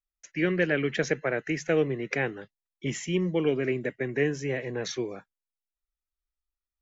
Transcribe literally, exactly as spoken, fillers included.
Bastión de la lucha separatista dominicana y símbolo de la independencia en Azua.